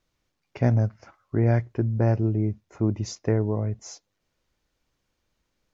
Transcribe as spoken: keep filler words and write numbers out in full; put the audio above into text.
Kenneth reacted badly to the steroids.